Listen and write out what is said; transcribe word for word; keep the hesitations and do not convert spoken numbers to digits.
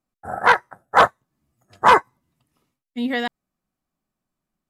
Can you hear that?